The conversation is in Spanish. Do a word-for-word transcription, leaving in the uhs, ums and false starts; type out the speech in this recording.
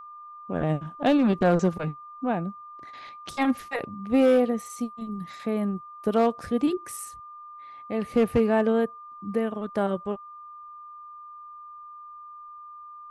Bueno, el invitado se fue. Bueno, ¿quién fue Vercingetorix, el jefe galo de- derrotado por